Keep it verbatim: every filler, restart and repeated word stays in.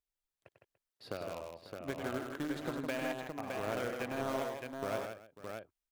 So, so Victor Cruz coming back, coming back, right, right, right.